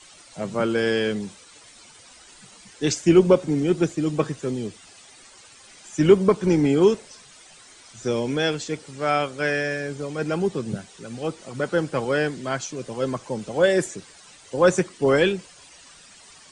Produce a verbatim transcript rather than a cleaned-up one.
אבל יש סילוק בפנימיות וסילוק בחיצוניות. סילוק בפנימיות, זה אומר שכבר זה עומד למות עוד מעט. למרות, הרבה פעמים אתה רואה משהו, אתה רואה מקום, אתה רואה עסק. אתה רואה עסק פועל,